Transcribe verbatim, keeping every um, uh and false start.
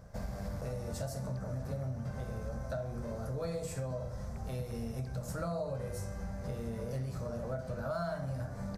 Eh, ya se comprometieron eh, Octavio Argüello, eh, Héctor Flores, eh, el hijo de Roberto Labaña.